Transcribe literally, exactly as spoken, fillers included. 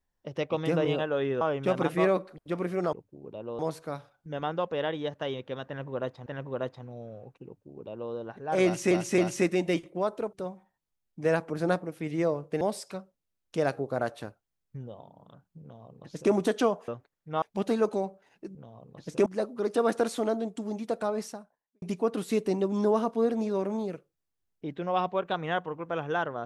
esté Qué comiendo ahí en miedo. el oído. Ay, me Yo mando, prefiero, yo prefiero una locura, lo, mosca. me mando a operar y ya está ahí, que maten la cucaracha, maten la cucaracha, no, qué locura, lo de las El, larvas, el, el basta. setenta y cuatro por ciento de las personas prefirió tener mosca que la cucaracha. No, no, no Es que, sé. muchacho, No, vos estáis loco. no, no Es sé. que la cucaracha va a estar sonando en tu bendita cabeza veinticuatro siete. No, no vas a poder ni dormir. Y tú no vas a poder caminar por culpa de las larvas.